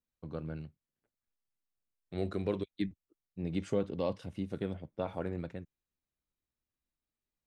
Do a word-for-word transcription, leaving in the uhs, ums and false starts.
نأجر منه. وممكن برضو نجيب نجيب شوية إضاءات خفيفة كده نحطها حوالين المكان.